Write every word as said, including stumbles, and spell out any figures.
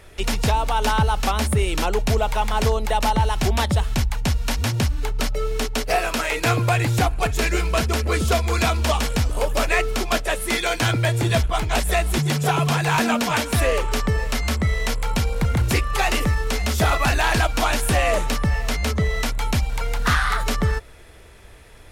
Ichichaba lala panse, malukula kamalonda balala kumacha. Ela mai nambari shapa chirimba tukwisho mulamba. Overnight kumacha silo nambe chile panga sensi chichaba lala panse. Chikali, shaba lala panse.